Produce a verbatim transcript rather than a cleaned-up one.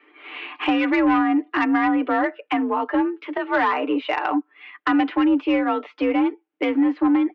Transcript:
Hey everyone, I'm Riley Burke and welcome to The Variety Show. I'm a twenty-two-year-old student, businesswoman,